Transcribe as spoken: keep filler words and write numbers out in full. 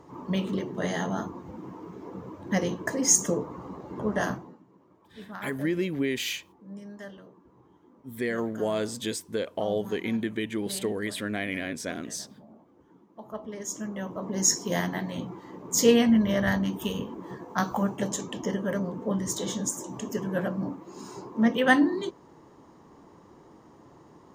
మిగిలిపోయావా? మరి క్రీస్తు కూడా I really wish there was just the all the individual stories for ninety-nine cents. ఒక place నుండి ఒక ప్లేస్కి ఆయనని చేయని నేరానికి ఆ కోర్టుల చుట్టూ తిరగడము, పోలీస్ స్టేషన్స్ చుట్టూ తిరగడము, మరి ఇవన్నీ